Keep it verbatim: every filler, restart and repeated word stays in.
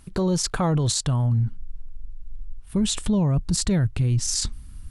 Nicholas Cardlestone. First floor up the staircase.